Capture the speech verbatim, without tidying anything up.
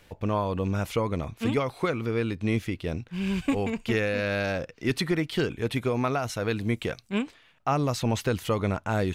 av de här frågorna. För mm. jag själv är väldigt nyfiken. Och eh, jag tycker det är kul. Jag tycker om man läser väldigt mycket. Mm. Alla som har ställt frågorna är ju